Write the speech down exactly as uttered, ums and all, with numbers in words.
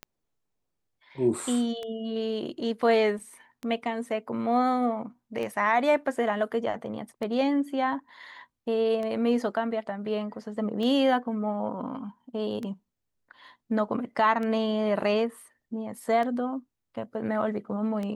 Uf. Y y pues me cansé como de esa área y pues era lo que ya tenía experiencia, eh, me hizo cambiar también cosas de mi vida, como, eh, no comer carne de res ni de cerdo, que pues me volví como muy